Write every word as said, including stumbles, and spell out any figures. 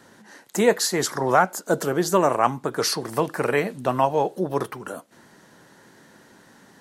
Té accés rodat a través de la rampa que surt del carrer de Nova Obertura.